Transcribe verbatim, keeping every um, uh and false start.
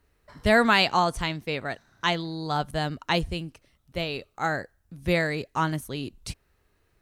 They're my all-time favorite. I love them. I think they are very, honestly, too